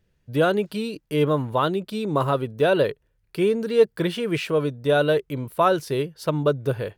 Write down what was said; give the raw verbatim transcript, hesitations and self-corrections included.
उद्यानिकी एवं वानिकी महाविद्यालय केंद्रीय कृषि विश्वविद्यालय, इम्फाल से संबद्ध है।